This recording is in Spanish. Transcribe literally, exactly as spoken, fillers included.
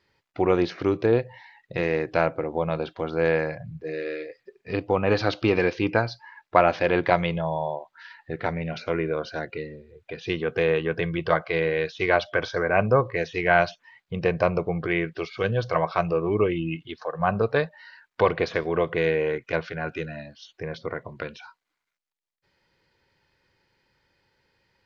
puro disfrute, eh, tal, pero bueno, después de, de, eh, poner esas piedrecitas para hacer el camino, el camino sólido. O sea que, que sí, yo te, yo te invito a que sigas perseverando, que sigas intentando cumplir tus sueños, trabajando duro y, y formándote, porque seguro que, que al final tienes, tienes tu recompensa.